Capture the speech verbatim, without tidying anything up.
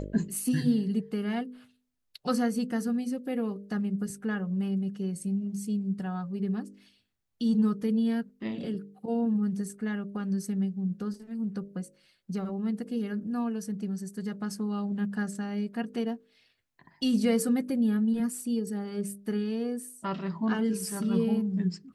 Sí, literal. O sea, sí, caso me hizo, pero también, pues claro, me, me quedé sin, sin trabajo y demás. Y no tenía Sí. el cómo. Entonces, claro, cuando se me juntó, se me juntó, pues ya hubo un momento que dijeron, no, lo sentimos, esto ya pasó a una casa de cartera. Y yo eso me tenía a mí así, o sea, de estrés A rejun- al se cien. rejúntense.